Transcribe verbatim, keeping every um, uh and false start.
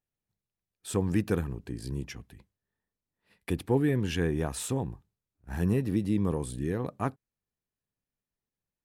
Som vytrhnutý z ničoty. Keď poviem, že ja som, hneď vidím rozdiel,